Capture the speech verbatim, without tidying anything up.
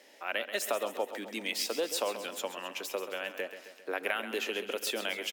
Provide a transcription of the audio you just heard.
è stata un po' più dimessa del solito, insomma non c'è stata ovviamente la grande celebrazione che